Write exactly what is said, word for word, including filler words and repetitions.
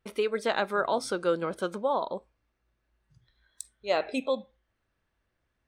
if they were to ever also go north of the wall. Yeah, people